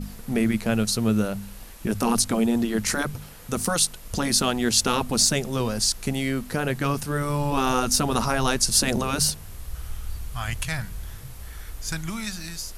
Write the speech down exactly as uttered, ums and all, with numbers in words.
maybe kind of some of the your thoughts going into your trip. The first place on your stop was Saint Louis. Can you kind of go through uh, some of the highlights of Saint Louis? I can. Saint Louis is